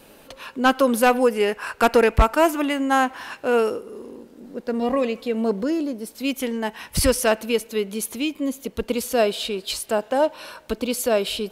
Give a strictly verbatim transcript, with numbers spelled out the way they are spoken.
На том заводе, который показывали на э, этом ролике, мы были, действительно, все соответствует действительности, потрясающая чистота, потрясающая